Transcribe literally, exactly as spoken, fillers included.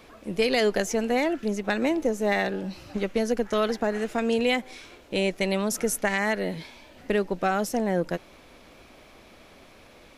Y la educación de él principalmente, o sea, yo pienso que todos los padres de familia eh, tenemos que estar preocupados en la educación.